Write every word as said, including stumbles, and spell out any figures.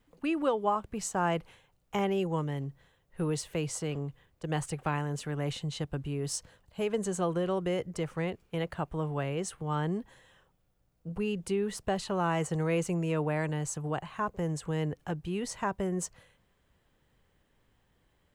We will walk beside any woman who is facing domestic violence, relationship abuse. Havens is a little bit different in a couple of ways. One, we do specialize in raising the awareness of what happens when abuse happens